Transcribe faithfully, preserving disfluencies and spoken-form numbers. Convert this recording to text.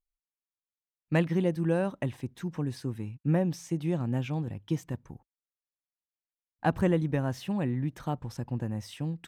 Malgré la douleur, elle fait tout pour le sauver, même séduire un agent de la Gestapo. Après la libération, elle luttera pour sa condamnation,